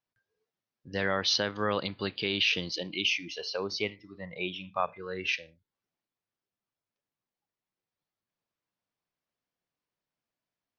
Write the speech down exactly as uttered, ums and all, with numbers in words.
There are several implications and issues associated with an aging population.